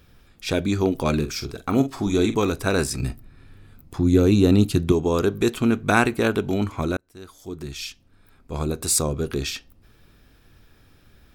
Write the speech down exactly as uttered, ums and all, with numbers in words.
شبیه اون قالب شده. اما پویایی بالاتر از اینه. پویایی یعنی که دوباره بتونه برگرده به اون حالت خودش، به حالت سابقش.